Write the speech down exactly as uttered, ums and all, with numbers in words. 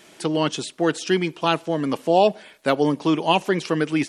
to launch a sports streaming platform in the fall that will include offerings from at least